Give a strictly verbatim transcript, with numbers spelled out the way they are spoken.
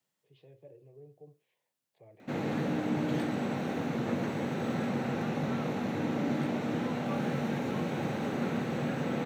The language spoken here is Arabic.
مفيش أي فرق ما بينكم. فالحمد